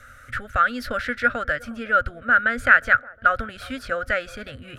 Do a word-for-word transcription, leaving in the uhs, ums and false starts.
除防疫措施之后的经济热度慢慢下降，劳动力需求在一些领域